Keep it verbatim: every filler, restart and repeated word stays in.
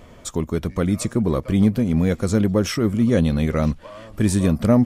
поскольку эта политика была принята, и мы оказали большое влияние на Иран. Президент Трамп